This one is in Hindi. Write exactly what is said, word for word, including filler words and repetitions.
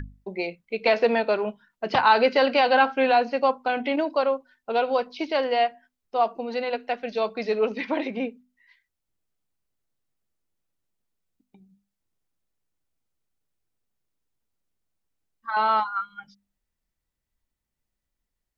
करोगे कि कैसे मैं करूं। अच्छा, आगे चल के अगर आप फ्रीलांसिंग को आप कंटिन्यू करो, अगर वो अच्छी चल जाए, तो आपको मुझे नहीं लगता फिर जॉब की जरूरत भी पड़ेगी। हाँ हाँ।